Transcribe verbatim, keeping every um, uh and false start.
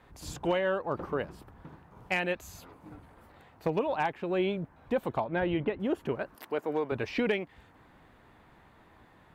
square or crisp. And it's, it's a little actually difficult. Now you get used to it with a little bit of shooting.